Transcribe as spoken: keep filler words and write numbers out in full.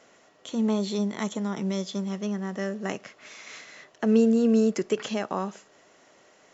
can you imagine I cannot imagine having another like a mini me to take care of